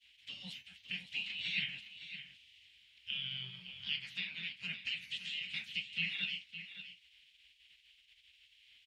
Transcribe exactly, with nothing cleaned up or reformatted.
almost fifty years. Um, I understand when I put a text, you can't see clearly. clearly.